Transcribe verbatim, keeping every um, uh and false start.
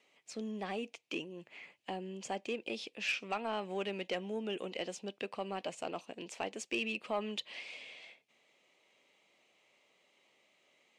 so ein Neidding. Ähm, seitdem ich schwanger wurde mit der Murmel und er das mitbekommen hat, dass da noch ein zweites Baby kommt,